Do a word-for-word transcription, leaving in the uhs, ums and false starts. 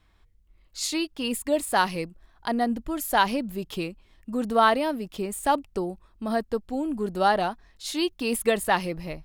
ਸ਼੍ਰੀ ਕੇਸਗੜ੍ਹ ਸਾਹਿਬ ਅਨੰਦਪੁਰ ਸਾਹਿਬ ਵਿਖੇ ਗੁਰਦੁਆਰਿਆਂ ਵਿਖੇ ਸਭ ਤੋਂ ਮਹੱਤਵਪੂਰਨ ਗੁਰਦੁਆਰਾ ਸ਼੍ਰੀ ਕੇਸਗੜ੍ਹ ਸਾਹਿਬ ਹੈ।